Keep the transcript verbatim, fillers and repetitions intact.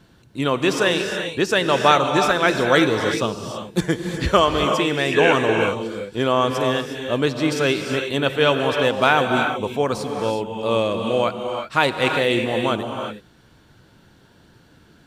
You know, this ain't this ain't no bottom. This ain't like the Raiders or something. You know what I mean? Team ain't going nowhere. You know what I'm saying? Uh, Miss G say N F L wants that bye week before the Super Bowl, uh, more hype, aka more money.